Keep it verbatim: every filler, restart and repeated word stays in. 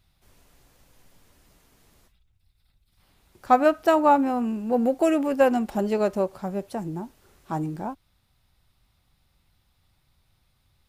가볍다고 하면 뭐 목걸이보다는 반지가 더 가볍지 않나? 아닌가?